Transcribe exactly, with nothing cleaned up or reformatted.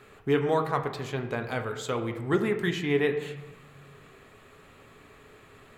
We have more competition than ever, so we'd really appreciate it